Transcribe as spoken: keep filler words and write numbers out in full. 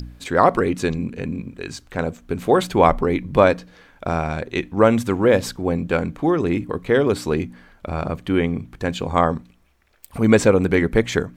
industry operates and, and has kind of been forced to operate, but uh, it runs the risk when done poorly or carelessly uh, of doing potential harm. We miss out on the bigger picture.